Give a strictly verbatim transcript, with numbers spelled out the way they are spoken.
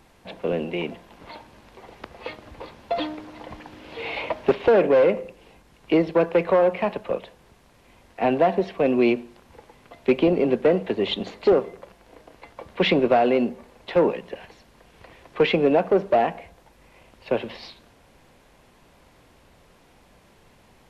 Well, indeed. The third way is what they call a catapult. And that is when we begin in the bent position, still pushing the violin towards us, pushing the knuckles back, sort of